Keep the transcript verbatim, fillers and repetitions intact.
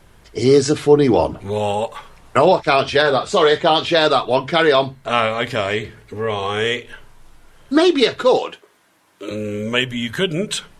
Here's a funny one. What? No, I can't share that. Sorry, I can't share that one. Carry on. Oh, okay. Right. Maybe I could. Mm, maybe you couldn't.